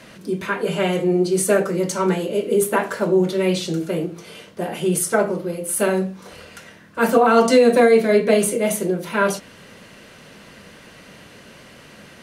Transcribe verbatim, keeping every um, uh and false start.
you pat your head and you circle your tummy. It is that coordination thing that he struggled with. So I thought I'll do a very, very basic lesson of how to